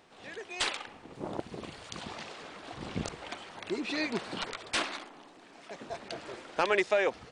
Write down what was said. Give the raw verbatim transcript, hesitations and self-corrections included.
Shoot again. Keep shooting. How many fell?